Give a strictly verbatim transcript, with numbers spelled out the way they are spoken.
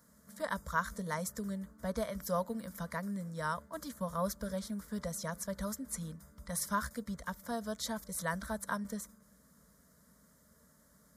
für erbrachte Leistungen bei der Entsorgung im vergangenen Jahr und die Vorausberechnung für das Jahr zweitausendzehn. Das Fachgebiet Abfallwirtschaft des Landratsamtes